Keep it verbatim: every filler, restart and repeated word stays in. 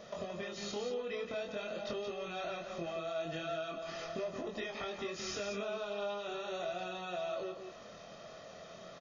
في الصور فتأتون أفواجا وفتحت السماء